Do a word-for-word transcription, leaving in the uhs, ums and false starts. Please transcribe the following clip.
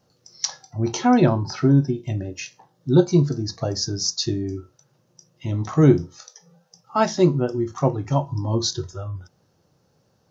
And we carry on through the image looking for these places to improve. I think that we've probably got most of them.